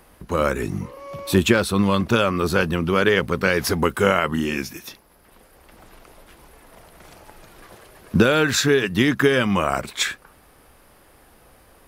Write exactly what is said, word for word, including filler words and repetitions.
Парень. Сейчас он вон там, на заднем дворе, пытается быка объездить. Дальше дикая Мардж.